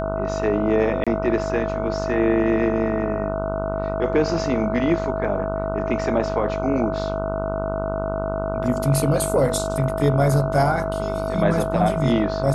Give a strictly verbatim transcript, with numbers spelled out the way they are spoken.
Esse aí é, é interessante você... Eu penso assim, o grifo, cara, ele tem que ser mais forte que um urso. O grifo tem que ser mais forte, tem que ter mais ataque É e mais mais ponto de ataque, vida. isso. Mais